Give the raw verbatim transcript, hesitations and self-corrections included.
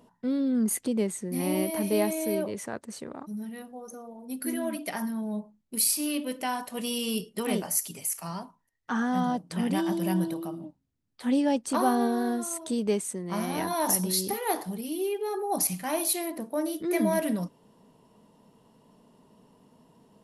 うん、好きですね。ねえ、食べやすへえ、いです、私は。なるほど。肉料うん。理って、あの、牛、豚、鶏、どはい。れが好きですか？あああ、の、な、な、あとラムとか鳥、も。鳥が一番好あきですね、やっあ、ああ、そしたぱり。ら鳥はもう世界中どこに行ってうん。もあるの